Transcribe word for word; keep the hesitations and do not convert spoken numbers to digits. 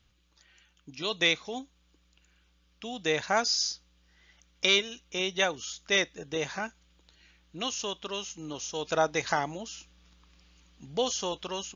Yo dejo, tú dejas, él, ella, usted deja, nosotros, nosotras dejamos, vosotros,